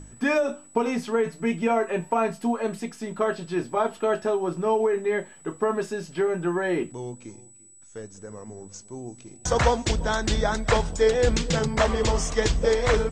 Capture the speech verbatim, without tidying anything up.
Still, police raids Big Yard and finds two M sixteen cartridges. Vybz Kartel was nowhere near the premises during the raid. Okay. Feds them a move spooky. So come put on the handcuff them. Remember me must get bail.